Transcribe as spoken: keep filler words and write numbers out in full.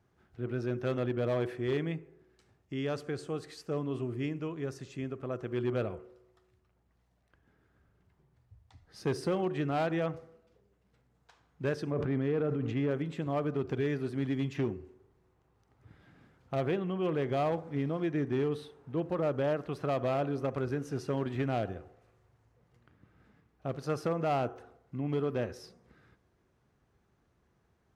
representando a Liberal F M, e as pessoas que estão nos ouvindo e assistindo pela T V Liberal. Sessão ordinária, décima primeira, do dia vinte e nove de três de dois mil e vinte e um. Havendo número legal, e em nome de Deus, dou por aberto os trabalhos da presente sessão ordinária. Apreciação da ata, número dez.